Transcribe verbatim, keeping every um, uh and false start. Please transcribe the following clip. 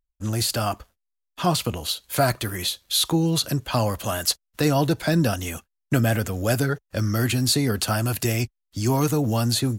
suddenly stop. Hospitals, factories, schools, and power plants, they all depend on you. No matter the weather, emergency, or time of day, you're the ones who